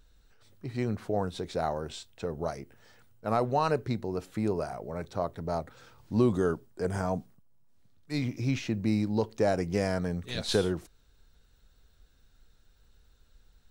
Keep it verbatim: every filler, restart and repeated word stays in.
between four and six hours to write. And I wanted people to feel that when I talked about Luger and how he, he should be looked at again and yes. considered.